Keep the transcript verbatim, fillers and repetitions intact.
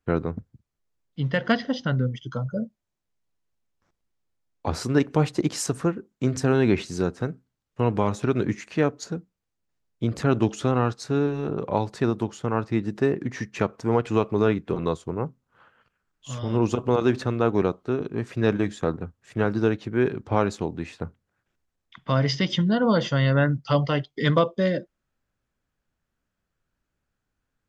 Pardon. Inter kaç kaçtan dönmüştü kanka? Aslında ilk başta iki sıfır Inter öne geçti zaten. Sonra Barcelona üç iki yaptı. Inter doksan artı altı ya da doksan artı yedide üç üç yaptı ve maç uzatmalara gitti ondan sonra. Sonra Aa, uzatmalarda bir tane daha gol attı ve finalde yükseldi. Finalde de rakibi Paris oldu işte. Paris'te kimler var şu an ya? Ben tam takip... Mbappe